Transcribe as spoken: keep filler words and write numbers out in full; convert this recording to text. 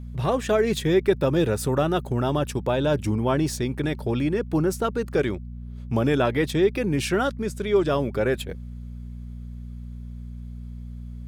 ભાવશાળી છે કે તમે રસોડાના ખૂણામાં છુપાયેલા જૂનવાણી સિંકને ખોલીને પુનઃસ્થાપિત કર્યું. મને લાગે છે કે નિષ્ણાત મિસ્ત્રીઓ જ આવું કરે છે.